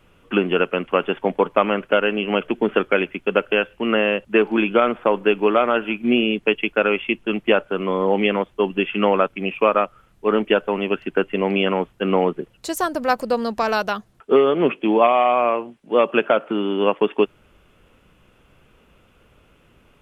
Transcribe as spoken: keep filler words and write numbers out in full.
plângere pentru acest comportament care nici nu mai știu cum să-l califică. Dacă i-aș spune de huligan sau de golan, aș jigni pe cei care au ieșit în piață în o mie nouă sute optzeci și nouă la Timișoara, ori în Piața Universității în o mie nouă sute nouăzeci. Ce s-a întâmplat cu domnul Palada? Uh, nu știu, a, a plecat, a fost scos